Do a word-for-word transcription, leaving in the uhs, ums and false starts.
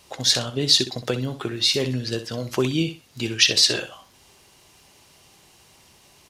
conserver ce compagnon que le ciel nous a envoyé, dit le chasseur.